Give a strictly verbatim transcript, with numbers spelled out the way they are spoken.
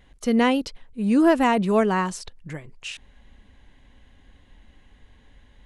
Tonight, you have had your last drench.